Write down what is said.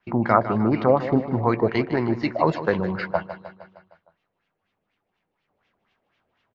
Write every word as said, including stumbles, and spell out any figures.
Im Gasometer finden heute regelmäßig Ausstellungen statt.